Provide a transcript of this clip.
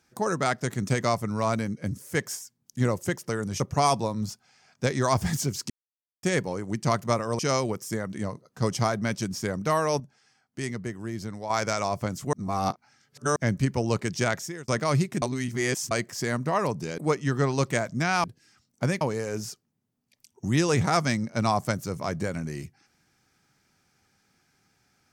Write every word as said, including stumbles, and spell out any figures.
quarterback that can take off and run and, and fix, you know, fix there in the problems that your offensive scheme table. We talked about it earlier show with Sam, you know, Coach Hyde mentioned Sam Darnold being a big reason why that offense worked. And people look at Jack Sears like, oh, he could alleviate like Sam Darnold did. What you're going to look at now, I think, is really having an offensive identity.